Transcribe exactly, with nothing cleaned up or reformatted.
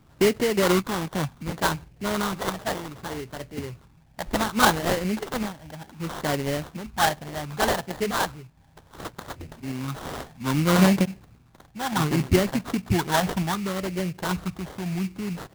Te te gari con con vem não não tem que sair sair para ter é porque mano eu não sei como registrar né não para tá ligado galera tem que ter base vamos ver aqui não não e pior que tipo eu acho mó da hora gankar porque eu sou muito